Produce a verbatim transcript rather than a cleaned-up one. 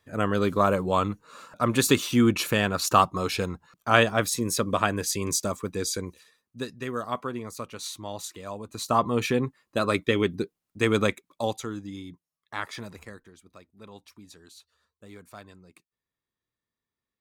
and I'm really glad it won. I'm just a huge fan of stop motion. I, I've seen some behind the scenes stuff with this, and th- they were operating on such a small scale with the stop motion that like they would they would like alter the action of the characters with like little tweezers that you would find in like